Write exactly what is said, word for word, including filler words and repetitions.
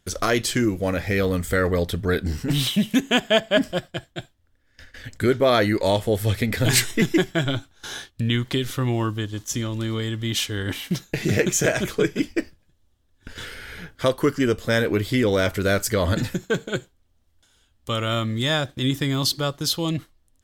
Because I, too, want to hail and farewell to Britain. Goodbye, you awful fucking country. Nuke it from orbit. It's the only way to be sure. Yeah, exactly. How quickly the planet would heal after that's gone. But, um, yeah, anything else about this one?